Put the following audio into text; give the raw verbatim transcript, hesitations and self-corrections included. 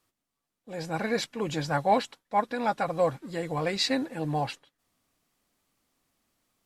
Les darreres pluges d'agost porten la tardor i aigualeixen el most.